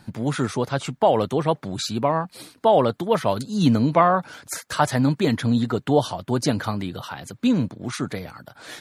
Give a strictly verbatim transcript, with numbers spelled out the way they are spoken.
不是说他去报了多少补习班，报了多少艺能班，他才能变成一个多好多健康的一个孩子，并不是这样的。